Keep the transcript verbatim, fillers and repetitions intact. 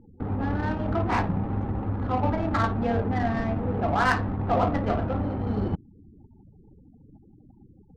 ก็แบบเขาก็ไม่ได้รับเยอะไงแต่ว่าแต่ว่ามันเดี๋ยวมันก็มีอีก